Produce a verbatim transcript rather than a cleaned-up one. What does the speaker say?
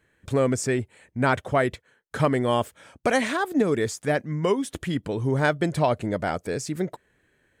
diplomacy not quite coming off. But I have noticed that most people who have been talking about this, even